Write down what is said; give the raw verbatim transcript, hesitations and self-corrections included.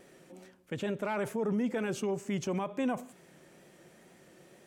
Fece entrare Formica nel suo ufficio, ma appena